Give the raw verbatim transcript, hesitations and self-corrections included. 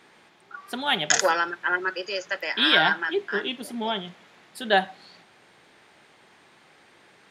Semuanya, Pak. Oh, alamat-alamat itu ya, Ustaz ya? Iya, alamat, itu, itu semuanya. Sudah.